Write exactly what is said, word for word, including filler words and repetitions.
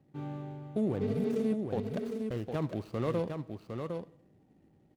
U N Podcast, el campus sonoro, campus sonoro